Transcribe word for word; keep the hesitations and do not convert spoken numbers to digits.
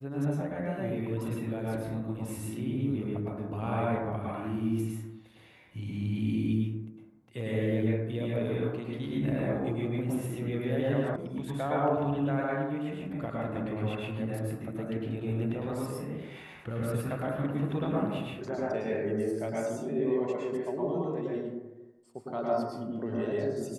fazendo essa sacada aí, conhecer lugares que eu não conheci, ir para Dubai, para Paris, e, é, e, e eu que aqui, né, eu ia conhecer, eu ia viajar e buscar a oportunidade de investir no cara também, que eu acho que você tem que ter aquilo dentro para você, para você ficar tranquilo futuramente. Exato, é, nesse caso assim, eu acho que eu ficar um ano aí focado em projetos,